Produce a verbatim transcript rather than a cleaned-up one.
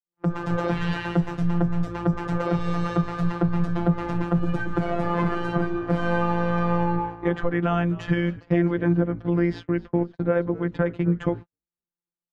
twenty-nine two ten, we didn't have a police report today, but we're taking talk